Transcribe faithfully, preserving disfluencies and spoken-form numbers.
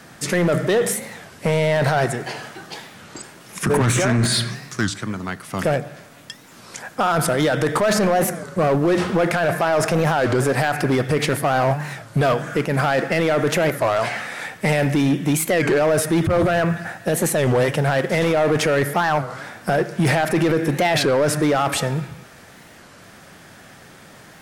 stream of bits and hides it. For the questions, please come to the microphone. Go ahead. Uh, I'm sorry, yeah, the question was, uh, what, what kind of files can you hide? Does it have to be a picture file? No, it can hide any arbitrary file. And the, the static L S V program, that's the same way. It can hide any arbitrary file. Uh, you have to give it the dash L S V option.